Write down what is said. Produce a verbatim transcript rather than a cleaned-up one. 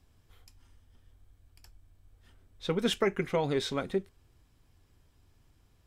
So with the spread control here selected,